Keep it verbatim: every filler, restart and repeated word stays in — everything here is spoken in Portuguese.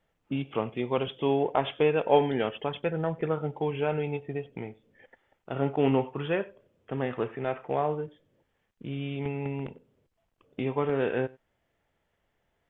E pronto, e agora estou à espera, ou melhor, estou à espera não, que ele arrancou já no início deste mês. Arrancou um novo projeto, também relacionado com algas, e, e agora